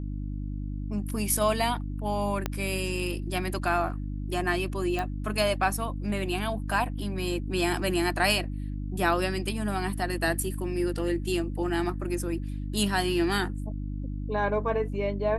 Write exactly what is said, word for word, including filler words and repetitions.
Fui sola porque ya me tocaba, ya nadie podía, porque de paso me venían a buscar y me, me venían a traer. Ya obviamente ellos no van a estar de taxis conmigo todo el tiempo, nada más porque soy hija de mi mamá. Claro, parecían ya